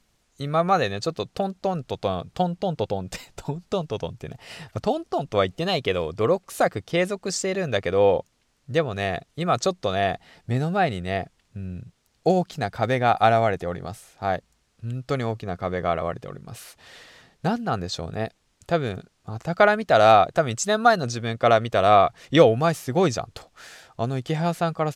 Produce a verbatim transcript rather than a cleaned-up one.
今までねちょっとトントントトントントントトンってトントントトンってねトントンとは言ってないけど泥臭く継続しているんだけど、でもね今ちょっとね目の前にね、うん、大きな壁が現れております。はい、本当に大きな壁が現れております。何なんでしょうね。多分傍から見たら、多分いちねんまえの自分から見たら、いやお前すごいじゃんと、あの池原さんから